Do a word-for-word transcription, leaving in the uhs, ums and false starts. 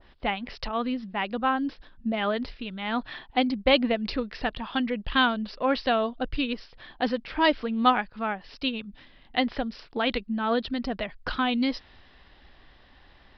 thanks to all these vagabonds, male and female, and beg them to accept a hundred pounds or so apiece as a trifling mark of our esteem, and some slight acknowledgment of their kindness.